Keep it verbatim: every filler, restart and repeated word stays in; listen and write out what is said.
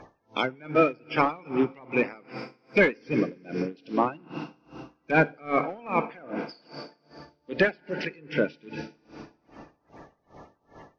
I remember as a child, and you probably have very similar memories to mine, that uh, all our parents were desperately interested